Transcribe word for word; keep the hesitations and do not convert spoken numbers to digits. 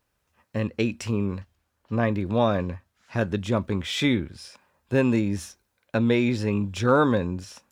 and eighteen ninety-one had the jumping shoes. Then these amazing Germans